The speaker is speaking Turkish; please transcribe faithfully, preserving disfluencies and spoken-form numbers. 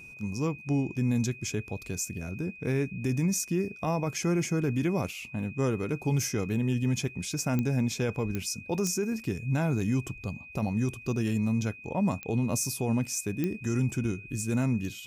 bu dinlenecek bir şey podcast'i geldi. Ve dediniz ki aa bak şöyle şöyle biri var. Hani böyle böyle konuşuyor. Benim ilgimi çekmişti. Sen de hani şey yapabilirsin. O da size dedi ki nerede? YouTube'da mı? Tamam YouTube'da da yayınlanacak bu ama onun asıl sormak istediği görüntülü, izlenen bir